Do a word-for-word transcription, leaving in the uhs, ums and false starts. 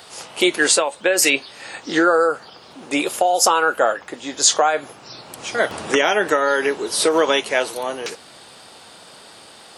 keep yourself busy. You're the Falls Honor Guard. Could you describe? Sure. The Honor Guard, it was, Silver Lake has one. It,